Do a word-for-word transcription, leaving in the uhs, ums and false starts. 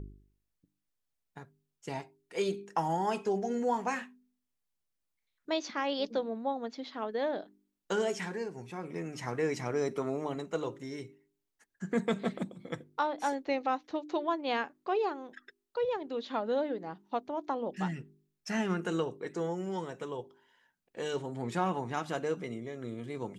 แบบแจ็คไออ๋อไอตัวม่วงม่วงป่ะไม่ใช่ไอตัวมะม่วงมันชื่อชาวเดอร์เออไอชาวเดอร์ผมชอบอีกเรื่องชาวเดอร์ชาวเดอร์ตัวม่วงม่วงนั้นตลกดี เอาเอาจริงๆปะทุกทุกวันเนี้ยก็ยังก็ยังดูชาวเดอร์อยู่นะเพราะตัวตลกใช่อ่ะใช่มันตลกไอตัวม่วงๆอ่ะตลกเออผมผมชอบผมชอบชาเดอร์เป็นอีกเรื่องหนึ่งที่ผม